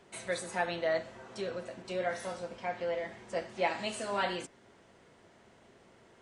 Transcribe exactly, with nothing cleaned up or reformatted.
versus having to do it with do it ourselves with a calculator. So yeah, it makes it a lot easier.